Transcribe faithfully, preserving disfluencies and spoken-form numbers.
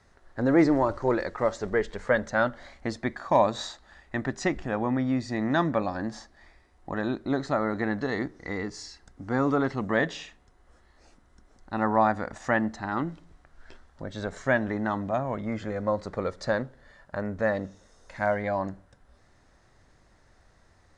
And the reason why I call it across the bridge to Friendtown is because, in particular, when we're using number lines, what it looks like we're going to do is build a little bridge and arrive at Friendtown, which is a friendly number, or usually a multiple of ten, and then carry on